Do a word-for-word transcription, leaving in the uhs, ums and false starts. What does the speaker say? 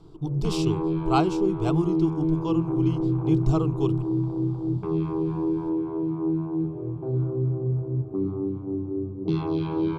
উদ্দেশ্য প্রায়শই ব্যবহৃত উপকরণগুলি নির্ধারণ করবে।